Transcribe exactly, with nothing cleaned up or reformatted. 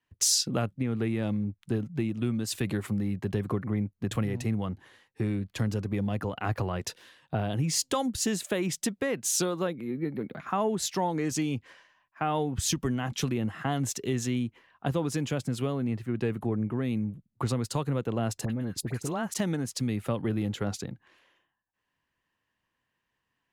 that, you know, the um the the Loomis figure from the, the David Gordon Green, the twenty eighteen mm. one, who turns out to be a Michael acolyte, uh, and he stomps his face to bits. So, like, how strong is he? How supernaturally enhanced is he? I thought it was interesting as well in the interview with David Gordon Green, because I was talking about the last ten minutes, because the last ten minutes to me felt really interesting.